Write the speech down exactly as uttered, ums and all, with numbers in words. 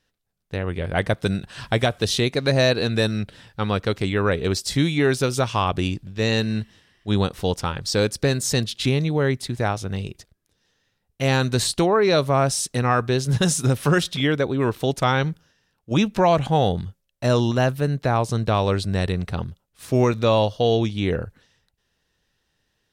There we go. I got the I got the shake of the head, and then I'm like, okay, you're right. It was two years as a hobby. Then we went full time. So it's been since January two thousand eight. And the story of us in our business, the first year that we were full time, we brought home eleven thousand dollars net income for the whole year.